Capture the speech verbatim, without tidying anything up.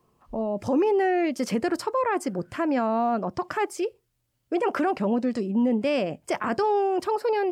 어, 범인을 이제 제대로 처벌하지 못하면 어떡하지? 왜냐면 그런 경우들도 있는데 이제 아동 청소년